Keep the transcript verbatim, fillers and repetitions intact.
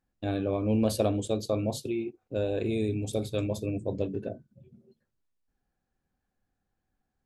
يعني لو هنقول مثلا مسلسل مصري، آه، ايه المسلسل المصري المفضل بتاعك؟